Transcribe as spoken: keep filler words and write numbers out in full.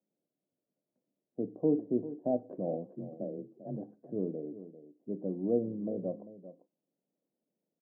He put his headcloth in place and secured it with a ring made of